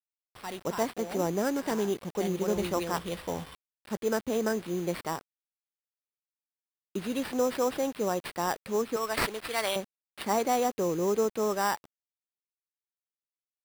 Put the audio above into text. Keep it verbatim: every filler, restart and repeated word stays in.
私たちは何のためにここにいるのでしょうか。ファティマ・ペイマン議員でした。イギリスの総選挙はいつか投票が締め切られ、最大野党労働党が